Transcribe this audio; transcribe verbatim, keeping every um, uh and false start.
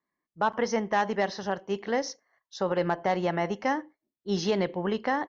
Va presentar diversos articles sobre matèria mèdica, higiene pública